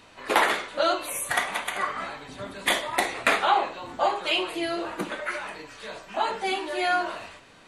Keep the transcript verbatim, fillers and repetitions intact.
Oops. Oh, oh, thank you. Oh, thank you.